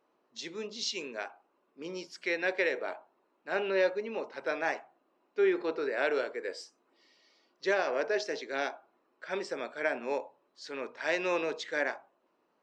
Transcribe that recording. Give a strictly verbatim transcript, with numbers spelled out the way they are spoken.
自分自身が身につけなければ何の役にも立たないということであるわけです。じゃあ私たちが神様からのその滞納の力、